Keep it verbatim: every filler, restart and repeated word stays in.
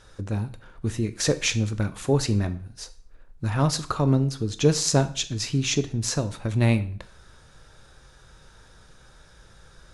that, with the exception of about forty members, the House of Commons was just such as he should himself have named.